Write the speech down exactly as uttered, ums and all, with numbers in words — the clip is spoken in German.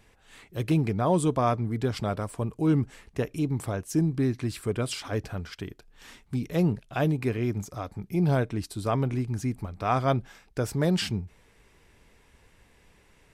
Er ging genauso baden wie der Schneider von Ulm, der ebenfalls sinnbildlich für das Scheitern steht. Wie eng einige Redensarten inhaltlich zusammenliegen, sieht man daran, dass Menschen,